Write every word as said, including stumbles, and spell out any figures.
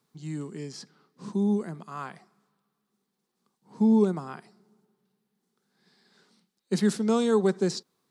you is, who am I? Who am I? If you're familiar with this